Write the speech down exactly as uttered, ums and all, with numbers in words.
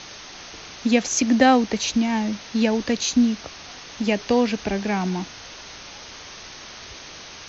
Я всегда уточняю, я уточник, я тоже программа.